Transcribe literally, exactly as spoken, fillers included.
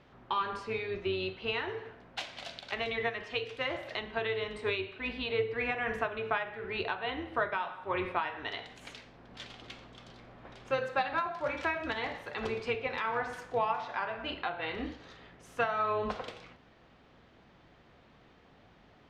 onto the pan. And then you're gonna take this and put it into a preheated three hundred seventy-five degree oven for about forty-five minutes. So it's been about forty-five minutes and we've taken our squash out of the oven. So